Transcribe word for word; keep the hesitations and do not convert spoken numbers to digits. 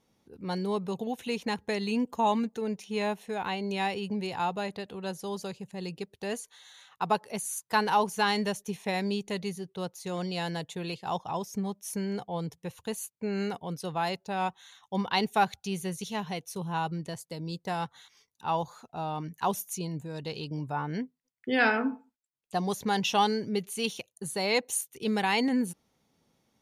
man nur beruflich nach Berlin kommt und hier für ein Jahr irgendwie arbeitet oder so. Solche Fälle gibt es. Aber es kann auch sein, dass die Vermieter die Situation ja natürlich auch ausnutzen und befristen und so weiter, um einfach diese Sicherheit zu haben, dass der Mieter auch ähm, ausziehen würde irgendwann. Ja. Da muss man schon mit sich selbst im Reinen sein.